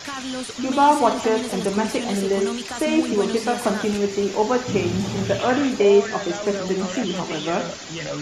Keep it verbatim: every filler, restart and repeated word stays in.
Cuba watchers and domestic analysts say he will give us continuity over change in the early days of his presidency, however.